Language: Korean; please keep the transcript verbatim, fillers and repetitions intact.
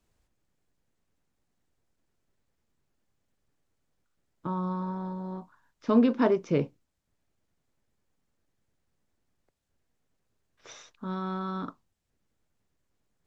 어, 전기파리채. 아,